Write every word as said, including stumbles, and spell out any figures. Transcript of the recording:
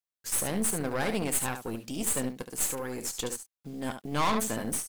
sense and the writing is halfway decent, but the story is just no- nonsense,